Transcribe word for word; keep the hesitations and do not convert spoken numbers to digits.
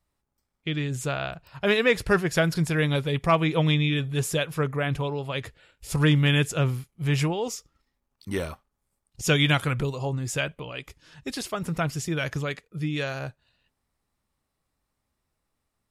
it is, uh, I mean, it makes perfect sense considering that they probably only needed this set for a grand total of like three minutes of visuals. Yeah. So you're not going to build a whole new set, but like, it's just fun sometimes to see that. Cause like the, uh,